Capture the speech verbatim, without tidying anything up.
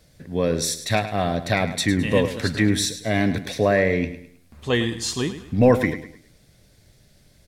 was ta- uh, tabbed to both produce and play... Play Sleep? Morphine.